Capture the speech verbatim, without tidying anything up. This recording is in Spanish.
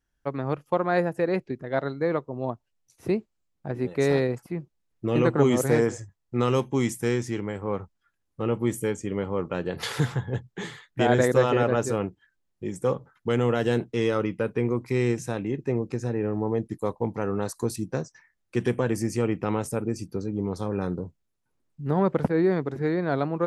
la mejor forma es hacer esto y te agarra el dedo y lo acomoda. ¿Sí? Así que Exacto. sí, No siento lo que lo mejor es pudiste, eso. des- no lo pudiste decir mejor. No lo pudiste decir mejor, Brian. Dale, Tienes toda gracias, la gracias. razón. ¿Listo? Bueno, Brian, eh, ahorita tengo que salir, tengo que salir un momentico a comprar unas cositas. ¿Qué te parece si ahorita más tardecito seguimos hablando? No, me parece bien, me parece bien. Hablamos un